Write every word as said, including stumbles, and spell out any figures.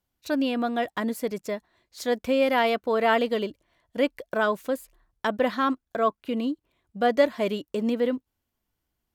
രാഷ്ട്രനിയമങ്ങൾ അനുസരിച്ച് ശ്രദ്ധേയരായ പോരാളികളിൽ Rick Roufus, Abraham റോക്വെനീ, Badr Hari എന്നിവരും